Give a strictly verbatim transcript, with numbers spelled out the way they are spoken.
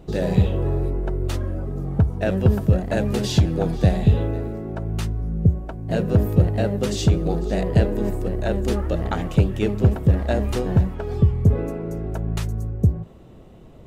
that. Ever forever she want that. Ever forever she want that. Ever forever, but I can't give her forever.